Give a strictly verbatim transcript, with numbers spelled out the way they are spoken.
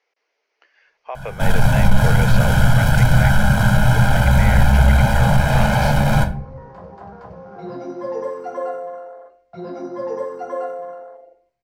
Hopper made a name for herself renting things, with McNair joining her on drums.